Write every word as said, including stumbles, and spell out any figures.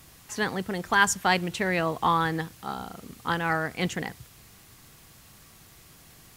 accidentally putting classified material on, uh, on our intranet.